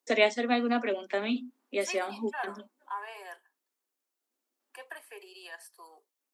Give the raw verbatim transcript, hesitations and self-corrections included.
gustaría hacerme alguna pregunta a mí y así sí, vamos jugando. Claro. A ver, ¿qué preferirías tú?